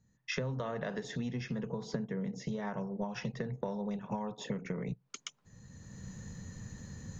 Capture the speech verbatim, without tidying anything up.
Schell died at the Swedish Medical Center in Seattle, Washington following heart surgery.